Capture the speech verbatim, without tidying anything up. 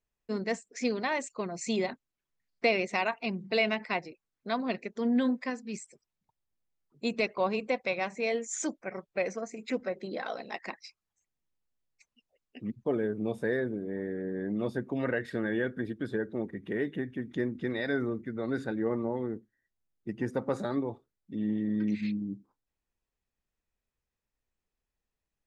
un des- si una desconocida te besara en plena calle, una mujer que tú nunca has visto, y te coge y te pega así el súper beso así chupeteado en la calle. Híjole, no sé, eh, no sé cómo reaccionaría al principio, sería como que, ¿qué? ¿Qué, qué- quién, quién eres? ¿De qué- dónde salió? ¿No? ¿Y qué está pasando? Y